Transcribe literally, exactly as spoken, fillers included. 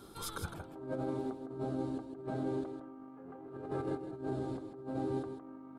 Пускай.